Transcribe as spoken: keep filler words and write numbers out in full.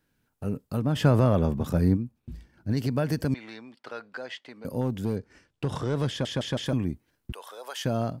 על, על מה שעבר עליו בחיים. אני קיבלתי את המילים, התרגשתי מאוד, ותוך רבע שעה, שעה, שעה, תוך רבע שעה,